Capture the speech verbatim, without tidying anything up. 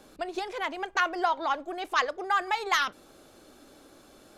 มันเฮี้ยนขนาดที่มันตามไปหลอกหลอนกูในฝันแล้วกูนอนไม่หลับ